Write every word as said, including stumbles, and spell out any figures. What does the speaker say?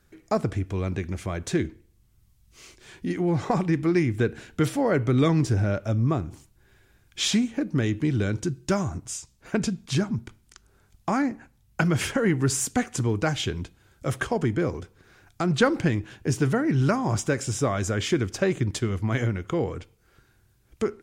Other people undignified too. You will hardly believe that before I'd belonged to her a month, she had made me learn to dance and to jump. I am a very respectable dachshund of cobby build, and jumping is the very last exercise I should have taken to of my own accord. But